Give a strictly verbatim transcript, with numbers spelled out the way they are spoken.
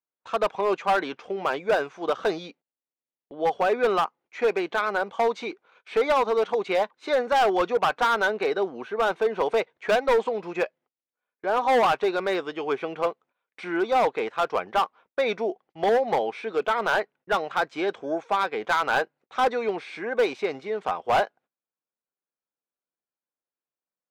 他的朋友圈里充满怨妇的恨意。我怀孕了，却被渣男抛弃，谁要他的臭钱？现在我就把渣男给的五十万分手费全都送出去。然后啊，这个妹子就会声称，只要给他转账，备注某某是个渣男，让他截图发给渣男，他就用十倍现金返还。